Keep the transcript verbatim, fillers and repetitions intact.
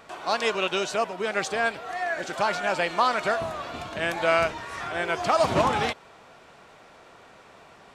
Unable to do so, but we understand Mister Tyson has a monitor and, uh, and a telephone. And he